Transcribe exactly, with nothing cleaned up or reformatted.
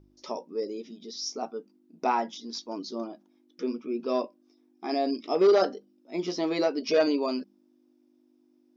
top really. If you just slap a badge and sponsor on it, it's pretty much what you got. And um, I really like, the, interesting. I really like the Germany one.